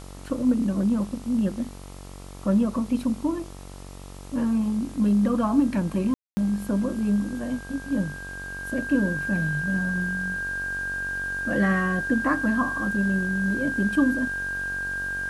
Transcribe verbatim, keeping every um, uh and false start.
chỗ mình nó có nhiều khu công nghiệp ấy, có nhiều công ty Trung Quốc ấy. À, mình đâu đó mình cảm thấy là sớm muộn gì cũng sẽ kiểu sẽ kiểu phải uh, gọi là tương tác với họ, thì mình nghĩ là tiếng Trung sẽ